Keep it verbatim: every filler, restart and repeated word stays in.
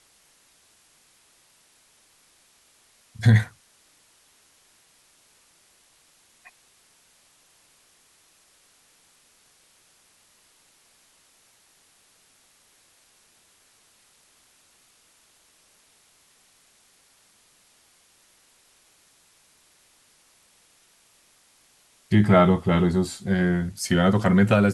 Sí, claro, claro, esos, eh, si van a tocar metal